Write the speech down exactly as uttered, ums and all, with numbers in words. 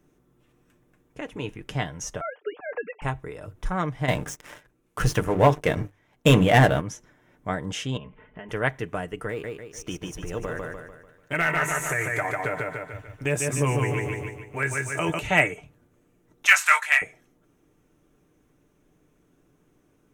Catch Me If You Can stars Leonardo DiCaprio, Tom Hanks, Christopher Walken, Amy Adams, Martin Sheen, and directed by the great Steven Spielberg. And I must say, Doctor, this, this movie was, was okay. Just okay.